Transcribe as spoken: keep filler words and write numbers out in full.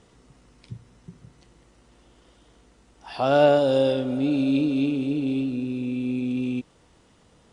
حميم